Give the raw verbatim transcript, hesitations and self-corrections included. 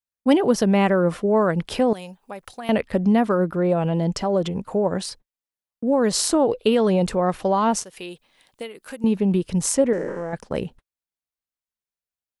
When it was a matter of war and killing, my planet could never agree on an intelligent course. War is so alien to our philosophy that it couldn't even be considered correctly.